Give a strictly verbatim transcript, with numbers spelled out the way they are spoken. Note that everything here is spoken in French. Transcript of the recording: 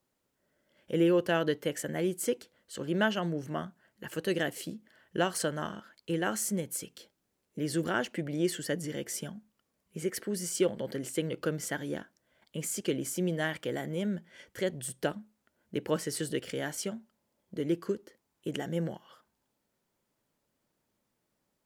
Elle est auteure de textes analytiques sur l'image en mouvement, la photographie, l'art sonore et l'art cinétique. Les ouvrages publiés sous sa direction, les expositions dont elle signe le commissariat, ainsi que les séminaires qu'elle anime traitent du temps, des processus de création, de l'écoute et de la mémoire.